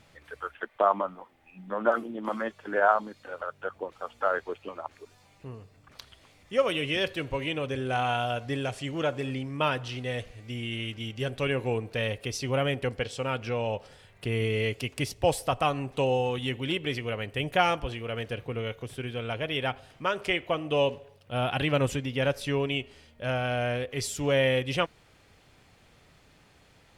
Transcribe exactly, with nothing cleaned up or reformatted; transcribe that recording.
mentre perfettavano, non ha minimamente le armi per, per contrastare questo Napoli. Mm. Io voglio chiederti un pochino della, della figura, dell'immagine di, di, di Antonio Conte, che sicuramente è un personaggio che, che, che sposta tanto gli equilibri, sicuramente in campo, sicuramente per quello che ha costruito nella carriera, ma anche quando uh, arrivano sue dichiarazioni uh, e sue, diciamo,